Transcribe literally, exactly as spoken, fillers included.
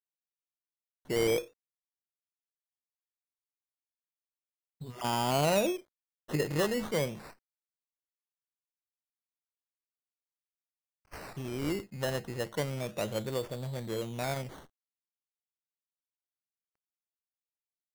que más que realicé y la noticia con el pasar de los años vendieron más